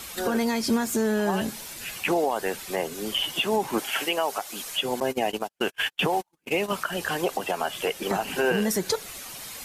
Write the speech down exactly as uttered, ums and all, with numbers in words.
ろしくお願いします。はい、今日はですね、西調布鶴ヶ丘一丁目にあります調布平和会館にお邪魔しています。ごめんなさい、ちょっと